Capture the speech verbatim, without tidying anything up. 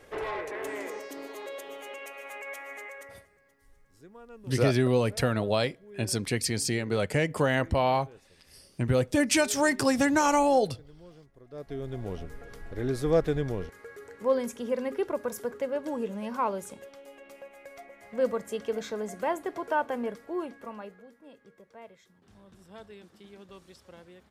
Because he will like turn it white, and some chicks can see it and be like, "Hey, Grandpa," and be like, "They're just wrinkly. They're not old." Волинські гірники про перспективи вугільної галузі. Виборці, які лишились без депутата, міркують про майбутнє і теперішнє. От згадуємо ті його добрі справи.